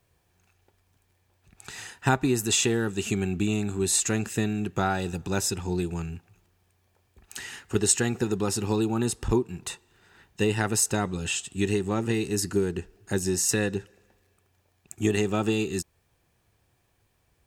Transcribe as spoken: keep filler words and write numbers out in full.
Happy is the share of the human being who is strengthened by the Blessed Holy One. For the strength of the Blessed Holy One is potent. They have established, Yud-Heh-Vav-Heh is good, as is said, Yud-Heh-Vav-Heh is